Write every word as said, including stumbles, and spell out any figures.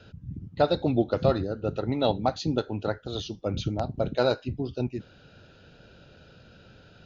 Cada convocatòria determina el màxim de contractes a subvencionar per cada tipus d'entitat.